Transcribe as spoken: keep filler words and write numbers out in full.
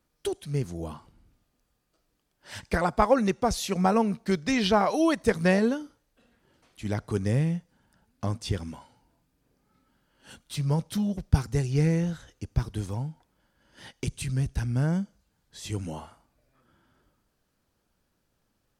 toutes mes voies. Car la parole n'est pas sur ma langue que déjà, ô Éternel, tu la connais entièrement. Tu m'entoures par derrière et par devant, et tu mets ta main sur moi.